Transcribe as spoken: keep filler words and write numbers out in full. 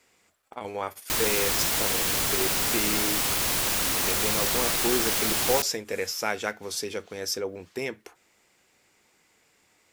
a uma festa, um bebê, entendendo? Alguma coisa que ele possa interessar, já que você já conhece ele há algum tempo.